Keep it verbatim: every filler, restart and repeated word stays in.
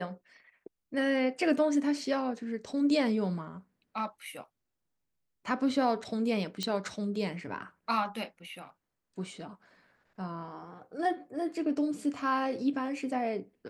行，那这个东西它需要就是通电用吗？啊，不需要。它不需要通电，也不需要充电，是吧？啊，对，不需要。不需要。啊、那那这个东西它一般是在